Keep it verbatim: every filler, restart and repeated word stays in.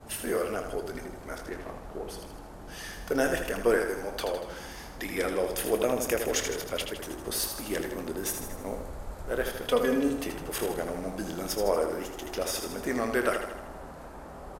Jag gör den här podden ihop med Stefan Paulsson. Den här veckan började vi med att ta del av två danska forskares perspektiv på spel i undervisningen. Och därefter tar vi en ny titt på frågan om mobilens vara eller icke i klassrummet innan det är dags